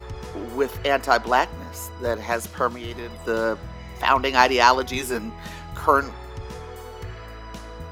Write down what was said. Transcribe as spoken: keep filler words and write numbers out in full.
with anti-blackness that has permeated the founding ideologies and current